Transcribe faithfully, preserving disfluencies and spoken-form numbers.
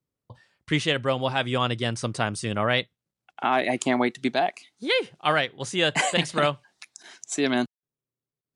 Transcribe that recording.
Appreciate it, bro. And we'll have you on again sometime soon. All right. I, I can't wait to be back. Yay. All right. We'll see you. Thanks, bro. See you, man.